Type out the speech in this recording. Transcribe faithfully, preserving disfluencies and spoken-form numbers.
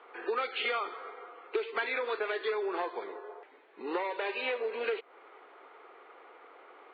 اونا کیان؟ دشمنی رو متوجه اونها کنید. مابقی وجود